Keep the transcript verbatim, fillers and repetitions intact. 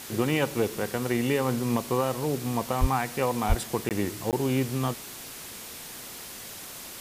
ಧ್ವನಿ ಎತ್ತಬೇಕು. ಯಾಕಂದರೆ ಇಲ್ಲಿ ಮತದಾರರು ಮತವನ್ನು ಹಾಕಿ ಅವ್ರನ್ನ ಆರಿಸ್ಕೊಟ್ಟಿದ್ದೀವಿ. ಅವರು ಇದನ್ನ